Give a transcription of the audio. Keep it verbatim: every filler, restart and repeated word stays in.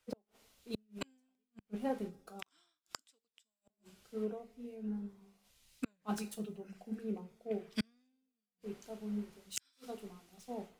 이 해야 되니까. 그쵸, 그쵸. 그러기에는 네. 아직 저도 너무 고민이 많고 음. 있다 보니 이제 쉽지가 좀 않아서